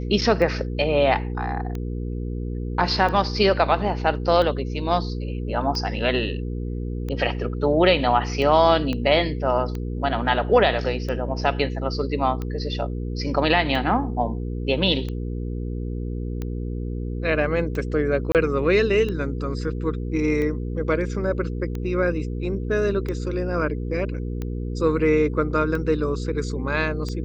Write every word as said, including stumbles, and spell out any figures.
hizo que eh, hayamos sido capaces de hacer todo lo que hicimos, eh, digamos, a nivel infraestructura, innovación, inventos. Bueno, una locura lo que hizo el Homo sapiens en los últimos, qué sé yo, cinco mil años, ¿no? O diez mil. Claramente estoy de acuerdo. Voy a leerlo entonces porque me parece una perspectiva distinta de lo que suelen abarcar sobre cuando hablan de los seres humanos y